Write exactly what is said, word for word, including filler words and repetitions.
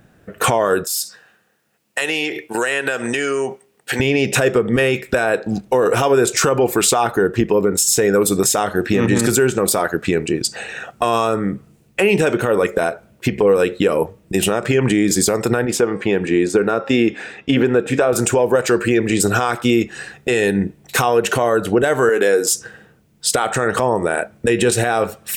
cards, any random new Panini type of make that, or how about this treble for soccer? People have been saying those are the soccer P M Gs because mm-hmm. there's no soccer P M Gs. Um, any type of card like that, people are like, yo, these are not P M Gs. These aren't the ninety-seven P M Gs. They're not the, even the two thousand twelve retro P M Gs in hockey, in college cards, whatever it is. Stop trying to call them that. They just have